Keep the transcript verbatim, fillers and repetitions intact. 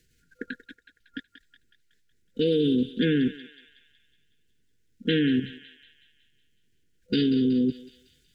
음, 음, 음, 음.